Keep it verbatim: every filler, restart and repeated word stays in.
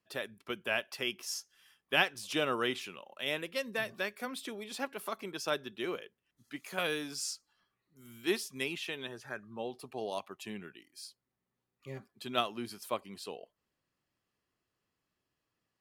Te- but that takes that's generational. And again, that that comes to we just have to fucking decide to do it, because this nation has had multiple opportunities yeah. to not lose its fucking soul.